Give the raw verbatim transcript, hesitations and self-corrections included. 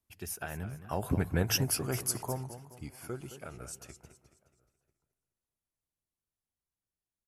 Hilft es einem, auch mit Menschen zurechtzukommen, die völlig anders ticken?